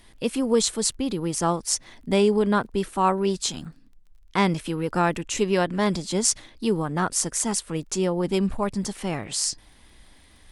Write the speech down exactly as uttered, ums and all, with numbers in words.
If you wish for speedy results, they will not be far-reaching. And if you regard to trivial advantages, you will not successfully deal with important affairs.